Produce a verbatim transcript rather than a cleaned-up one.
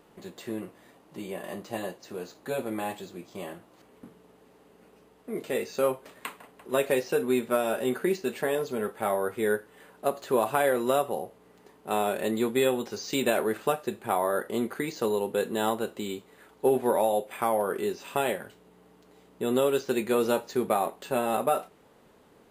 to tune the uh, antenna to as good of a match as we can. Okay, so like I said, we've uh, increased the transmitter power here up to a higher level, uh, and you'll be able to see that reflected power increase a little bit now that the overall power is higher. You'll notice that it goes up to about uh, about